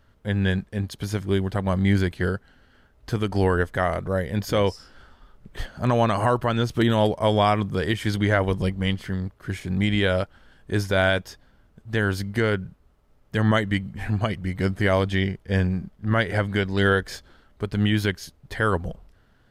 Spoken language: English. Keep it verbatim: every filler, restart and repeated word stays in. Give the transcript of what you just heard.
and then and specifically we're talking about music here, to the glory of God, right? And so yes. I don't want to harp on this, but you know, a, a lot of the issues we have with like mainstream Christian media is that there's good, there might be there might be good theology and might have good lyrics, but the music's terrible.